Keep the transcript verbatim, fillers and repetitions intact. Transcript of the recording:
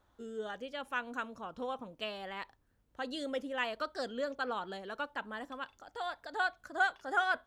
เอือที่จะฟังคำขอโทษของแกแล้วพอยืมไปทีไรก็เกิดเรื่องตลอดเลยแล้วก็กลับมาได้คำว่าขอโทษขอโทษขอโทษขอโทษ